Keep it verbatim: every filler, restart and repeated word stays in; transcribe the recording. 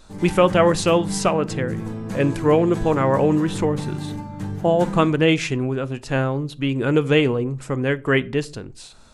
We felt ourselves solitary and thrown upon our own resources, all combination with other towns being unavailing from their great distance.